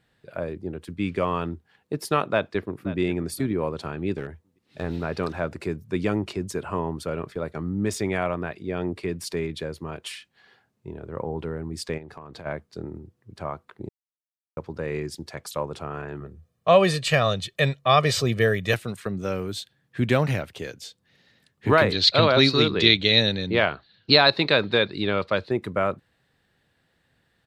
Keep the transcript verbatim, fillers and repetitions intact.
I, you know, to be gone, it's not that different from being in the studio all the time either. And I don't have the kids, the young kids at home, so I don't feel like I'm missing out on that young kid stage as much. You know, they're older and we stay in contact and we talk you know, a couple days and text all the time. And always a challenge, and obviously very different from those who don't have kids, who right. can just completely oh, dig in. And yeah, yeah, I think I, that you know, if I think about